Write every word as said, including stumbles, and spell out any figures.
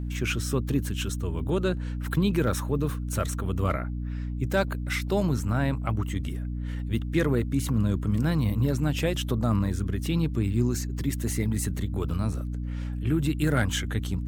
тысяча шестьсот тридцать шестого года в книге расходов царского двора. Итак, что мы знаем об утюге? Ведь первое письменное упоминание не означает, что данное изобретение появилось триста семьдесят три года назад. Люди и раньше каким-то